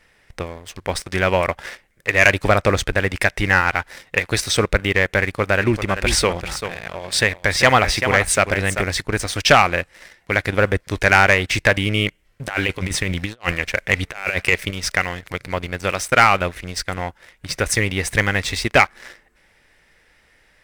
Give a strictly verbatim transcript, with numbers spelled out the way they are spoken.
sul posto di lavoro ed era ricoverato all'ospedale di Cattinara. Eh, questo solo per dire, per ricordare l'ultima persona. persona. Eh, o se pensiamo alla sicurezza, per esempio la sicurezza sociale, quella che dovrebbe tutelare i cittadini dalle condizioni di bisogno, cioè evitare che finiscano in qualche modo in mezzo alla strada o finiscano in situazioni di estrema necessità.